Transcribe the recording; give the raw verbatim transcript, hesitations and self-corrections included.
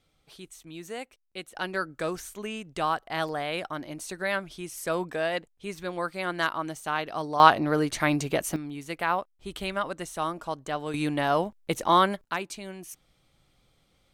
Heath's music. It's under ghostly dot L A on Instagram. He's so good. He's been working on that on the side a lot and really trying to get some music out. He came out with a song called Devil You Know. It's on iTunes,